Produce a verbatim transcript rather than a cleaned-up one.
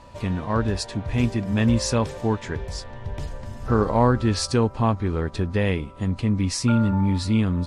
an artist who painted many self-portraits. Her art is still popular today and can be seen in museums,